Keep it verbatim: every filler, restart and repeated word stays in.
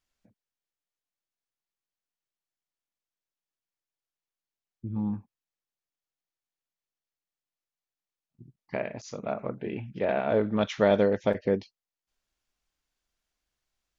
Mhm. Okay, so that would be, yeah, I would much rather if I could.